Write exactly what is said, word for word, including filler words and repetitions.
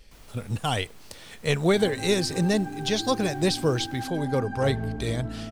night. And whether it is, and then just looking at this verse before we go to break, Dan,